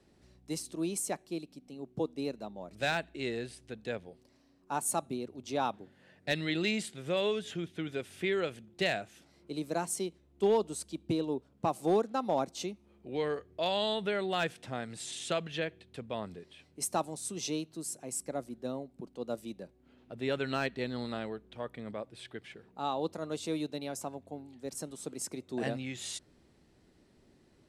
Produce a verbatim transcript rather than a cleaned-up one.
Destruísse aquele que tem o poder da morte. That is the devil. A saber, o diabo. And release those who through the fear of death e livrasse todos que pelo pavor da morte were all their lifetimes subject to bondage. Estavam sujeitos à escravidão por toda a vida. The other night, Daniel and I were talking about the scripture. Ah, outra noite eu e o Daniel estavam conversando sobre a escritura. And you